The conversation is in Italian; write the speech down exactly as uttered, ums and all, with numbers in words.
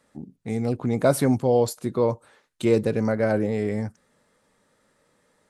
in alcuni casi è un po' ostico chiedere magari